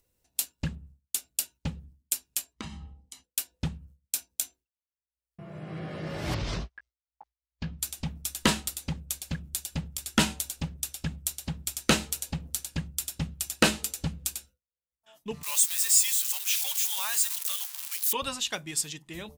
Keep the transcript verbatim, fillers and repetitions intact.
No próximo exercício, vamos continuar executando o Bumba em todas as cabeças de tempo